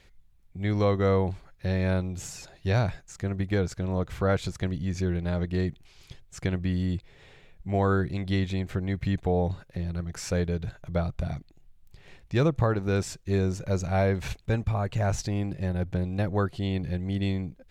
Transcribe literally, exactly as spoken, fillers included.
new logo, and yeah, it's going to be good. It's going to look fresh. It's going to be easier to navigate. It's going to be more engaging for new people, and I'm excited about that. The other part of this is, as I've been podcasting and I've been networking and meeting